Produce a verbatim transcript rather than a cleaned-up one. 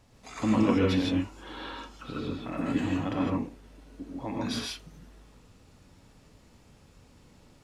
I'm not going to. Because uh, you know, I don't want this.